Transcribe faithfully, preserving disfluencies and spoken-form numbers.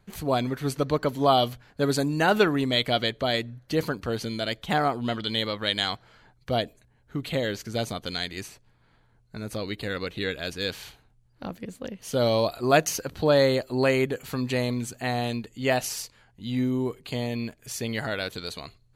one, which was The Book of Love. There was another remake of it by a different person that I cannot remember the name of right now. But who cares? Because that's not the nineties. And that's all we care about here at As If. Obviously. So let's play Laid from James. And yes, you can sing your heart out to this one.